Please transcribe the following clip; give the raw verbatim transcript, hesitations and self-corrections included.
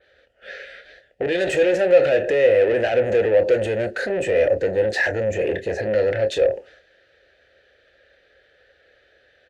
우리는 죄를 생각할 때 우리 나름대로 어떤 죄는 큰 죄, 어떤 죄는 작은 죄 이렇게 생각을 하죠.